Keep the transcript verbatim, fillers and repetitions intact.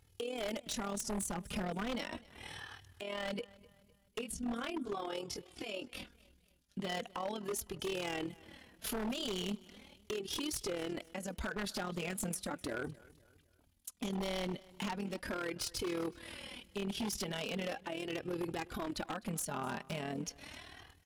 in Charleston, South Carolina. And it's mind-blowing to think that all of this began, for me, in Houston as a partner-style dance instructor. And then having the courage to, in Houston, I ended up, I ended up moving back home to Arkansas, and